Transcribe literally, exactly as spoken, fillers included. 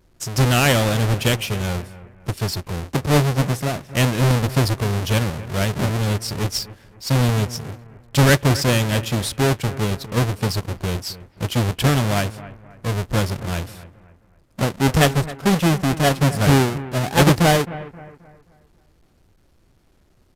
It's a denial and a rejection of the physical. The pleasures of this life. And, and the physical in general, right? You know, it's it's something that's directly saying I choose spiritual goods over physical goods. I choose eternal life over present life. Like the attachments to creatures, the attachments right. to uh, appetite.